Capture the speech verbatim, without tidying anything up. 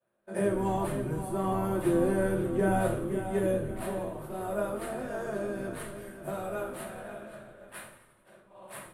امام رضا دلگرمی خرمه